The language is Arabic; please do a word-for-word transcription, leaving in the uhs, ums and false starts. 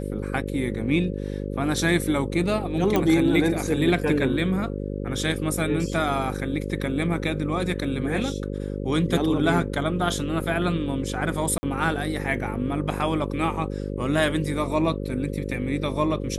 في الحكي جميل. فانا شايف لو كده ممكن اخليك اخلي لك تكلمها. انا شايف مثلا ان انت اخليك تكلمها كده دلوقتي، اكلمها لك وانت تقول لها الكلام ده، عشان انا فعلا مش عارف اوصل معاها لاي حاجه. عمال بحاول اقنعها واقول لها يا بنتي ده غلط، اللي انت بتعمليه ده غلط، مش